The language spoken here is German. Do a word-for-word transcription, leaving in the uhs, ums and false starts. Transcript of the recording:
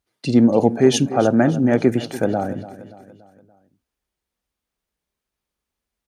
die dem Europäischen Parlament mehr Gewicht verleihen.